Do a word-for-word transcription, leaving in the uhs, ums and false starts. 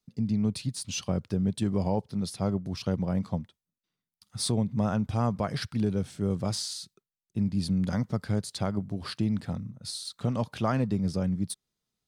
in die Notizen schreibt, damit ihr überhaupt in das Tagebuchschreiben reinkommt. So, und mal ein paar Beispiele dafür, was in diesem Dankbarkeitstagebuch stehen kann. Es können auch kleine Dinge sein, wie